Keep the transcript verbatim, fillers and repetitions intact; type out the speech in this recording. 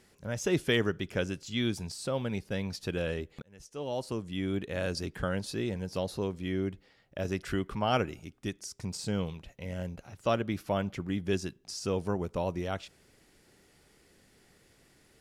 And I say favorite because it's used in so many things today, and it's still also viewed as a currency, and it's also viewed as a true commodity. It gets consumed, and I thought it'd be fun to revisit silver with all the action.